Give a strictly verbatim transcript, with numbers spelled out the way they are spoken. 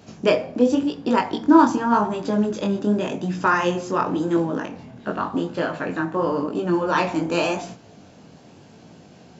that basically like ignore a single law of nature means anything that defies what we know like about nature, for example, you know, life and death.